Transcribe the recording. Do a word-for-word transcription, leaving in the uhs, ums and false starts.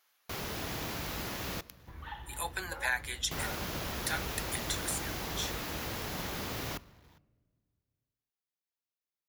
He opened the package and tucked into a sandwich.